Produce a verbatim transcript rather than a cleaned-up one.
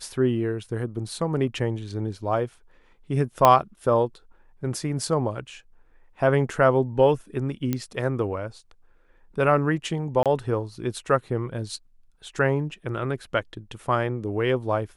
three years, there had been so many changes in his life. He had thought, felt, and seen so much, having traveled both in the East and the West, that on reaching Bald Hills it struck him as strange and unexpected to find the way of life